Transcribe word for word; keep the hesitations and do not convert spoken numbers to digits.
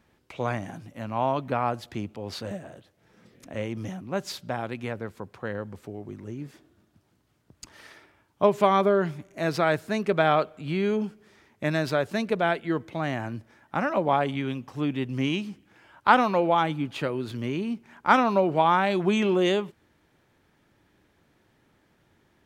plan. And all God's people said, amen. Let's bow together for prayer before we leave. Oh, Father, as I think about you and as I think about your plan, I don't know why you included me. I don't know why you chose me. I don't know why we live